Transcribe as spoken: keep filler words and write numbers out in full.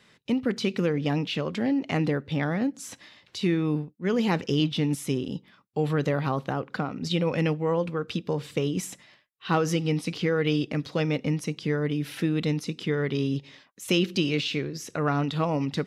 in particular young children and their parents, to really have agency over their health outcomes. You know, in a world where people face housing insecurity, employment insecurity, food insecurity, safety issues around home, to